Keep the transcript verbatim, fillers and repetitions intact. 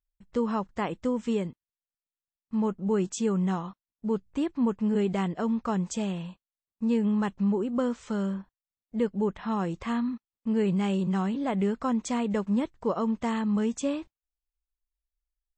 tu học tại tu viện. Một buổi chiều nọ, Bụt tiếp một người đàn ông còn trẻ, nhưng mặt mũi bơ phờ. Được Bụt hỏi thăm, người này nói là đứa con trai độc nhất của ông ta mới chết.